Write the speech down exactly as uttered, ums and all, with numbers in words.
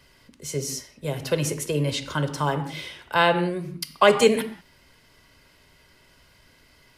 this is, yeah, twenty sixteen-ish kind of time. Um, I didn't